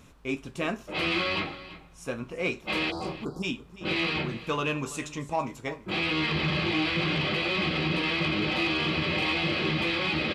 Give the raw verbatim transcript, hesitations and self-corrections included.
eighth to tenth, seventh to eighth. Repeat. We can fill it in with six string palm mutes, okay?